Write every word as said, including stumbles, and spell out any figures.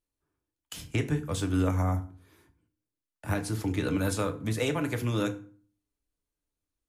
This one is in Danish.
kæppe og så videre har, har altid fungeret. Men altså, hvis aberne kan finde ud af at